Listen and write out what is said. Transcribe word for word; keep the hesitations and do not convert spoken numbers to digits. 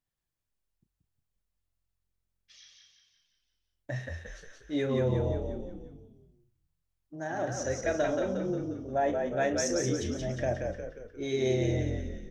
Eu. Não, isso aí cada um vai, vai no seu ritmo, né, cara? E